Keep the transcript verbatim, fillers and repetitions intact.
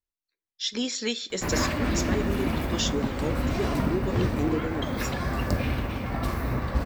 Schließlich ist es gut zweihundert Meter schwerer wie am oberen Ende der Nase.